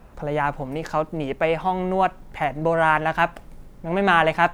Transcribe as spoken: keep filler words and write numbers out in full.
ภรรยาผมนี่เขาหนีไปห้องนวดแผนโบราณแล้วครับยังไม่มาเลยครับ